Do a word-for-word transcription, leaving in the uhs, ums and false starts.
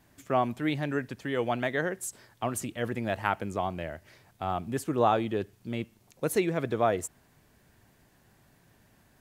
from three hundred to three oh one megahertz. I want to see everything that happens on there. Um, this would allow you to make, let's say you have a device